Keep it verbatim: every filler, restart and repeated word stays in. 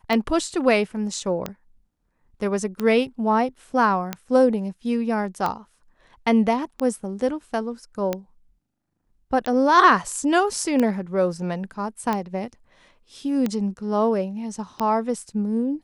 and pushed away from the shore. There was a great white flower floating a few yards off, and that was the little fellow's goal. But alas! No sooner had Rosamond caught sight of it, huge and glowing as a harvest moon,